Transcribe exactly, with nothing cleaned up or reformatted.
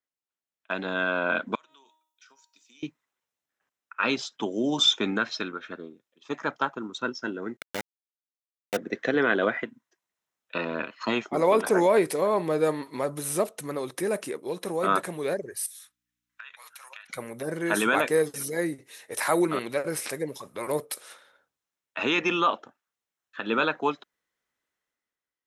أنا برضه شُفت فيه عايز تغوص في النفس البشرية، الفكرة بتاعة المسلسل لو أنت كانت بتتكلم على واحد آآ خايف من على كل والتر حاجة. وايت آه، ما ده ما بالضبط، ما أنا قُلت لك ي والتر وايت ده آه، كان مُدرِّس، كان خلّي مُدرِّس وبعد بالك كده إزاي اتحوّل آه، من مُدرِّس لتاجر مخدرات. هي دي اللقطة، خلّي بالك والتر